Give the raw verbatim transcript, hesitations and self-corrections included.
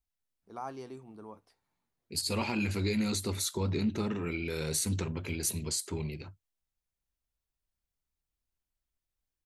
العاليه ليهم دلوقتي. الصراحة اللي فاجئني يا اسطى في سكواد انتر السنتر باك اللي اسمه باستوني ده.